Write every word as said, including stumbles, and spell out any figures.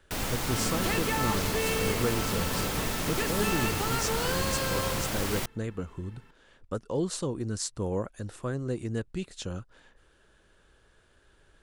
But the sight of knives and razors, not only in his hands or his direct neighborhood, but also in a store and finally in a picture,